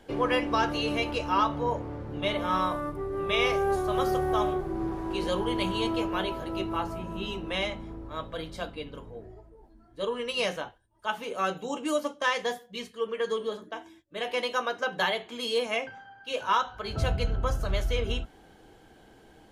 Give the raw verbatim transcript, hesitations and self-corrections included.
Important बात यह है कि आप मैं आ, मैं समझ सकता हूँ कि जरूरी नहीं है कि हमारे घर के पास ही मैं परीक्षा केंद्र हो, जरूरी नहीं है ऐसा, काफी आ, दूर भी हो सकता है, दस बीस किलोमीटर दूर भी हो सकता है। मेरा कहने का मतलब डायरेक्टली ये है कि आप परीक्षा केंद्र पर समय से ही